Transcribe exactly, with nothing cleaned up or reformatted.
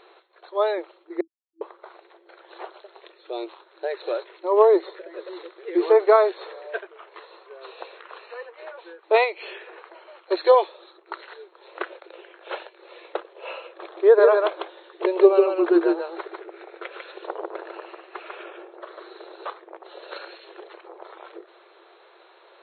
Come on in. You good? It's fine. Thanks, bud. No worries. Be safe, guys. Thanks. Let's go. Fíjate, mira. Tengo la mano de acá.